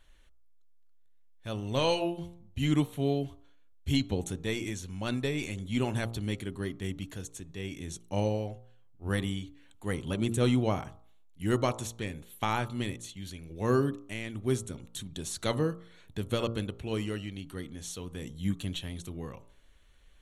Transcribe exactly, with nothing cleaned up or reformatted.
Hello, beautiful people. Today is Monday, and you don't have to make it a great day because today is already great. Let me tell you why. You're about to spend five minutes using word and wisdom to discover, develop, and deploy your unique greatness so that you can change the world.